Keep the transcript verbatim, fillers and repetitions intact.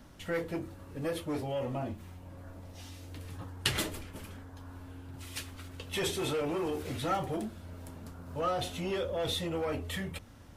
It's corrected, and that's worth a lot of money. Just as a little example, last year I sent away two